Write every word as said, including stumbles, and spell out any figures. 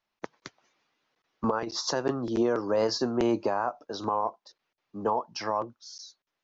My seven-year resume gap is marked "Not drugs".